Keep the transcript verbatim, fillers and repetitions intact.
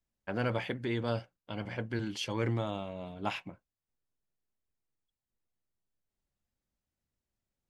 يعني انا بحب ايه بقى، انا بحب الشاورما لحمه.